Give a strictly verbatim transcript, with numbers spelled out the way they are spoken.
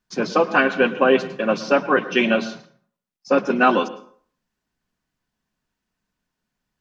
has sometimes been placed in a separate genus, Satanellus.